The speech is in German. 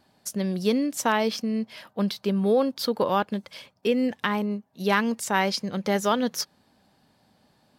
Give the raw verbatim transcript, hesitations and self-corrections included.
einem Yin-Zeichen und dem Mond zugeordnet in ein Yang-Zeichen und der Sonne zugeordnet.